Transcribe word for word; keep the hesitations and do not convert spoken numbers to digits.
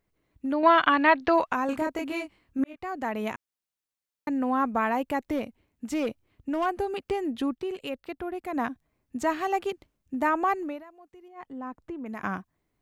ᱱᱚᱣᱟ ᱟᱱᱟᱴ ᱫᱚ ᱟᱞᱜᱟ ᱛᱮᱜᱮ ᱢᱮᱴᱟᱣ ᱫᱟᱲᱮᱭᱟᱜᱼᱟ ᱾ ᱱᱚᱣᱟ ᱵᱟᱰᱟᱭ ᱠᱟᱛᱮ ᱡᱮ ᱱᱚᱣᱟ ᱫᱚ ᱢᱤᱫᱴᱟᱝ ᱡᱩᱴᱤᱞ ᱮᱴᱠᱮᱴᱚᱬᱮ ᱠᱟᱱᱟ ᱡᱟᱦᱟᱸ ᱞᱟᱹᱜᱤᱫ ᱫᱟᱢᱟᱱ ᱢᱮᱨᱟᱢᱚᱛᱤ ᱨᱮᱭᱟᱜ ᱞᱟᱹᱠᱛᱤ ᱢᱮᱱᱟᱜᱼᱟ ᱾